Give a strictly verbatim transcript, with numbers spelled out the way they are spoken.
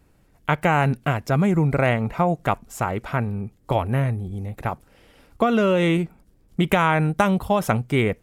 อาการอาจจะไม่รุนแรงเท่ากับสายพันธุ์ก่อนหน้านี้นะครับก็เลยมีการตั้งข้อสังเกต